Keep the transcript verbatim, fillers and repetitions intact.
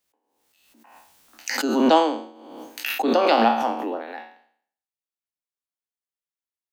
คือคุณต้องคุณต้องยอมรับความกลัวนั่นแหละ